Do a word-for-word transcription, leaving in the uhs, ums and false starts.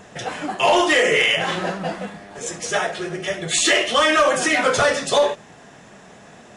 Oh dear! That's exactly the kind of shit line I would say if I tried to talk.